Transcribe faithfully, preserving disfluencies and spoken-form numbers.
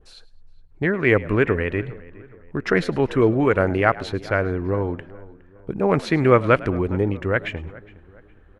nearly obliterated, were traceable to a wood on the opposite side of the road, but no one seemed to have left the wood in any direction.